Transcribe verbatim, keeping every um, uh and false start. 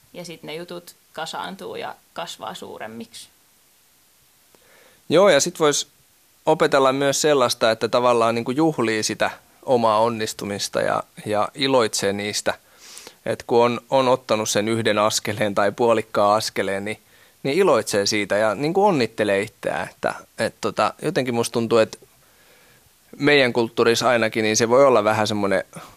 ja sitten ne jutut kasaantuu ja kasvaa suuremmiksi. Joo, ja sitten voisi opetella myös sellaista, että tavallaan niin kuin juhlii sitä omaa onnistumista ja, ja iloitsee niistä. Että kun on, on ottanut sen yhden askeleen tai puolikkaan askeleen, niin, niin iloitsee siitä ja niin kuin onnittelee itseään. Että, et tota, jotenkin musta tuntuu, että meidän kulttuurissa ainakin niin se voi olla vähän semmoinen